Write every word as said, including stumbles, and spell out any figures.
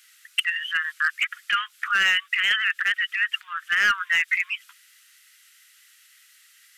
que j'en ai pris plutôt pour une période de près de deux à trois ans. On a accumulé